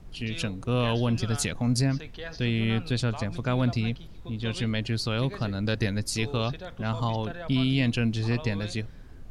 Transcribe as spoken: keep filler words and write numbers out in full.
去整个问题的解空间。对于最小点覆盖问题，你就去枚举所有可能的点的集合，然后一一验证这些点的集合。